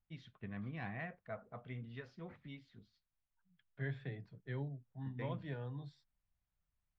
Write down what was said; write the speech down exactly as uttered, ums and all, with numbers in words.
Isso, porque na minha época aprendi a ser ofícios, Perfeito. Eu, com nove entende? anos,